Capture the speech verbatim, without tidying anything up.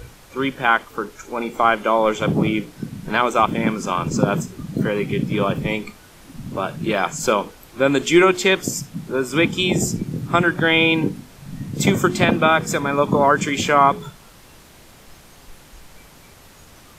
three pack for twenty-five dollars, I believe, and that was off Amazon, so that's a fairly good deal, I think. But yeah, so then the Judo Tips, the Zwickeys, one hundred grain, two for ten bucks at my local archery shop.